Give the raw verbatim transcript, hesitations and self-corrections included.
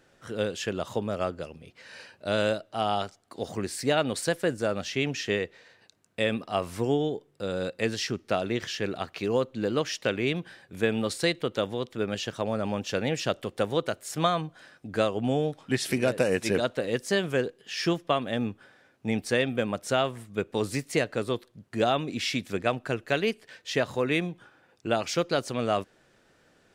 של החומר הגרמי. האוכלוסייה הנוספת זה אנשים שהם עברו איזשהו תהליך של עקירות ללא שתלים, והם נושאי תותבות במשך המון המון שנים, שהתותבות עצמם גרמו לספיגת העצם. לספיגת העצם, ושוב פעם הם נמצאים במצב, בפוזיציה כזאת, גם אישית וגם כלכלית, שיכולים להרשות לעצמם לעבור.